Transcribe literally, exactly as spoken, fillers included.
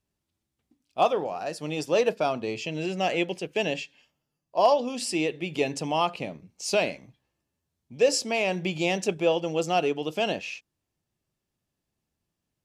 Otherwise, when he has laid a foundation and is not able to finish, all who see it begin to mock him, saying, "This man began to build and was not able to finish."